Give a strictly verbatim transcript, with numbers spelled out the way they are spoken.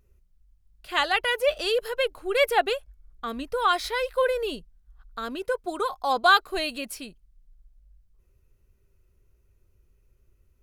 খেলাটা যে এইভাবে ঘুরে যাবে আমি তো আশাই করিনি! আমি তো পুরো অবাক হয়ে গেছি।